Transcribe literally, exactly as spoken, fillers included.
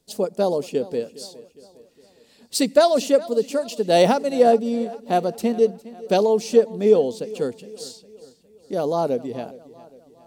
That's what fellowship is. See, fellowship for the church today, how many of you have attended fellowship meals at churches? Yeah, a lot of you have.